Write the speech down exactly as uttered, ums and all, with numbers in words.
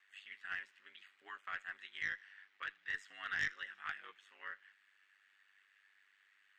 a few times, maybe four or five times a year, but this one I really have high hopes for.